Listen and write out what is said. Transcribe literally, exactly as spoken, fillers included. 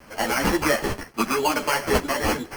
And I suggest, if you want to practice medicine,